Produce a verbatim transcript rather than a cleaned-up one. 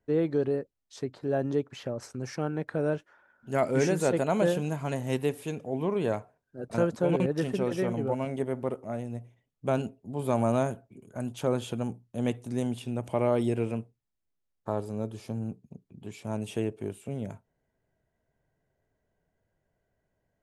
kitleye göre şekillenecek bir şey aslında. Şu an ne kadar Ya öyle zaten düşünsek ama de şimdi hani hedefin olur ya. e, Hani tabii tabii bunun için hedefin dediğim çalışıyorum. gibi. Bunun gibi bır- yani ben bu zamana hani çalışırım, emekliliğim için de para ayırırım tarzında düşün, düşün hani şey yapıyorsun ya.